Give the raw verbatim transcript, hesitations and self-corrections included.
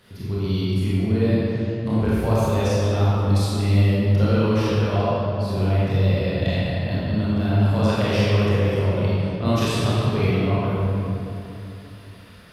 Tipo di di figure, non per forza deve essere una connessione ultra veloce, però sicuramente è è è una una una cosa che agevola i territori. Ma non c'è soltanto quello, no, per